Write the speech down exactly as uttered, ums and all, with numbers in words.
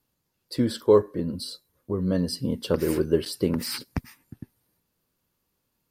Two scorpions were menacing each other with their stings.